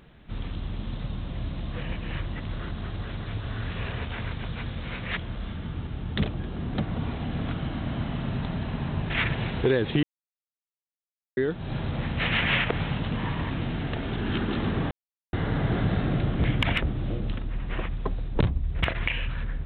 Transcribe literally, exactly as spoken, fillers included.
It has heat here.